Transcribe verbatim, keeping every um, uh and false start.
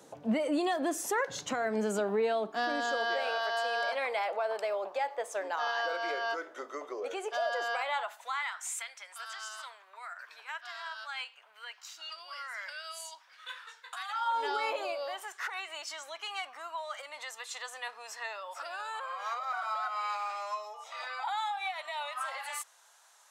The, you know, the search terms is a real crucial uh, thing for Team Internet, whether they will get this or not. It's gotta be a good Google it. Because you can't uh, just write out a flat-out sentence. That just doesn't work. You have to have, like, the key who words. Is who? I don't oh, know. wait, this is crazy. She's looking at Google Images, but she doesn't know who's who. Who?